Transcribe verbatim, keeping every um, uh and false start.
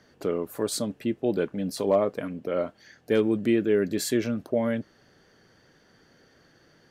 Uh, for some people that means a lot, and uh, that would be their decision point.